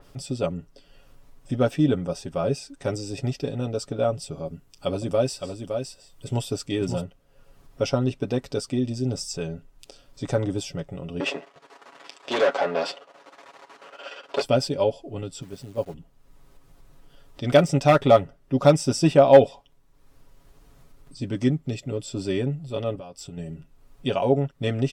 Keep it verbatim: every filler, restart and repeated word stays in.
zusammen. Wie bei vielem, was sie weiß, kann sie sich nicht erinnern, das gelernt zu haben. Aber sie weiß, aber sie weiß, es muss das Gel sein. Wahrscheinlich bedeckt das Gel die Sinneszellen. Sie kann gewiss schmecken und riechen. Jeder kann das. Das weiß sie auch, ohne zu wissen, warum. Den ganzen Tag lang. Du kannst es sicher auch. Sie beginnt nicht nur zu sehen, sondern wahrzunehmen. Ihre Augen nehmen nicht